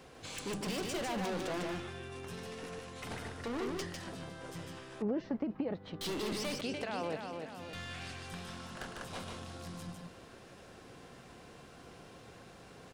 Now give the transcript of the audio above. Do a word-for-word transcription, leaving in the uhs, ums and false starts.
И третья работа. Тут вышиты перчики и всякие травы.